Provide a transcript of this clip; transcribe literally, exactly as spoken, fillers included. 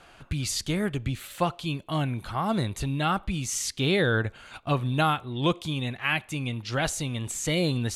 be scared to be fucking uncommon, to not be scared of not looking and acting and dressing and saying the